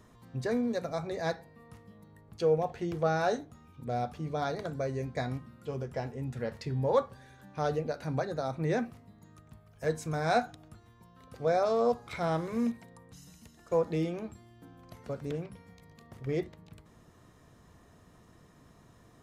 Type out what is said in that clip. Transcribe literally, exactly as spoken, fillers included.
Chẳng nhận được này ách cho mà py và py nhé làm bài dân cắn cho được can interactive mode hai dân đã tham bái nhận được này Xmart welcome coding coding with